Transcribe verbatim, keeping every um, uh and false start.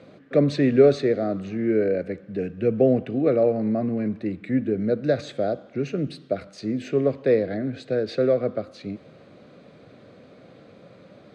Comme c'est là, c'est rendu euh, avec de, de bons trous, alors on demande au M T Q de mettre de l'asphalte, juste une petite partie, sur leur terrain, ça leur appartient.